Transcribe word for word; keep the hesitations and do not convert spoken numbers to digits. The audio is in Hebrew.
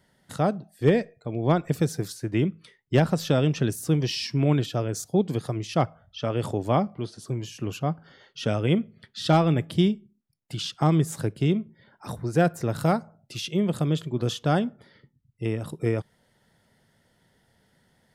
אחד, וכמובן אפס הפסדים, יחס שערים של עשרים ושמונה שערי זכות וחמישה שערי חובה, פלוס עשרים ושלושה שערים, שער נקי, תשעה משחקים, אחוזי הצלחה, תשעים וחמש נקודה שתיים,